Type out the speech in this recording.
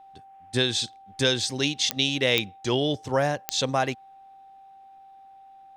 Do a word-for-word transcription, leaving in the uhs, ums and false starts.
Does does Leach need a dual threat? Somebody